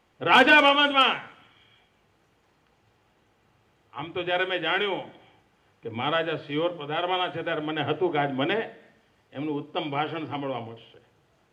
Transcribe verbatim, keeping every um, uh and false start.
રાજા બાબતમાં આમ તો જ્યારે મેં જાણ્યું કે મહારાજા સિહોર પધારવાના છે ત્યારે મને હતું કે આજ મને એમનું ઉત્તમ ભાષણ સાંભળવા મળશે.